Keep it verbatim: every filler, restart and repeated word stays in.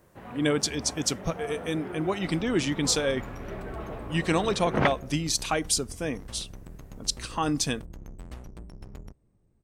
You know, it's it's it's a and, and what you can do is you can say you can only talk about these types of things. That's content